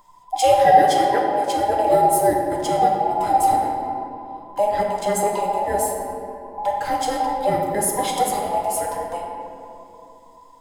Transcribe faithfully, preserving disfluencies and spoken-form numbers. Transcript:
जे प्रभाचानं त्याच्या वडिलांचं अचानक निधन झालं, तेव्हा तिच्यासाठी दिवस दुःखाच्या धुक्यात अस्पष्ट झालेले दिसत होते.